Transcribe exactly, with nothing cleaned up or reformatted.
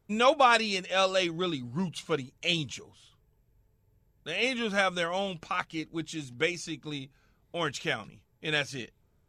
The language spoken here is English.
nobody in L A really roots for the Angels. The Angels have their own pocket, which is basically Orange County, and that's it.